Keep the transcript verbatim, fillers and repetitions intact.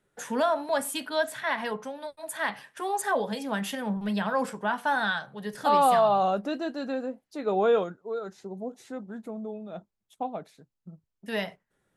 除了墨西哥菜，还有中东菜。中东菜我很喜欢吃那种什么羊肉手抓饭啊，我觉得特别香。哦，对对对对对，这个我有我有吃过，不过吃的不是中东的，超好吃。对，